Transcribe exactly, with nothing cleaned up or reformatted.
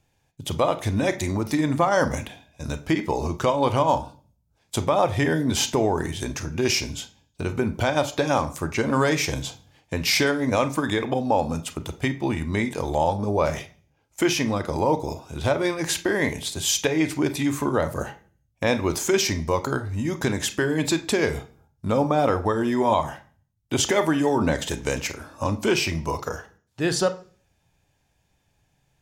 It's about connecting with the environment and the people who call it home. It's about hearing the stories and traditions that have been passed down for generations and sharing unforgettable moments with the people you meet along the way. Fishing like a local is having an experience that stays with you forever. And with Fishing Booker, you can experience it too, no matter where you are. Discover your next adventure on Fishing Booker. This up.